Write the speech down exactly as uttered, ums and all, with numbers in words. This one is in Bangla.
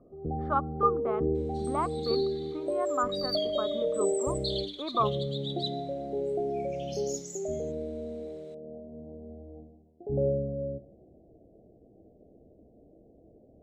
সপ্তম Dan black belt senior master উপাধির যোগ্য এবং